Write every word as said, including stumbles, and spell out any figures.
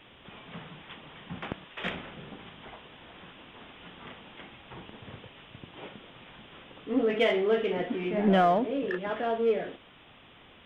Look at him looking at you. No. Hey, how about here?